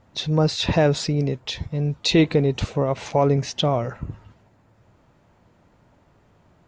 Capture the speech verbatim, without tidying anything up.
must have seen it, and taken it for a falling star.